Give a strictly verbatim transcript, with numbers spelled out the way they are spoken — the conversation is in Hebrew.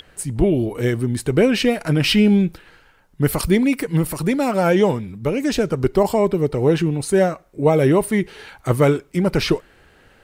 ציבור, ומסתבר שאנשים מפחדים, מפחדים מהרעיון. ברגע שאתה בתוך האוטו ואתה רואה שהוא נוסע, וואלה יופי, אבל אם אתה שואל,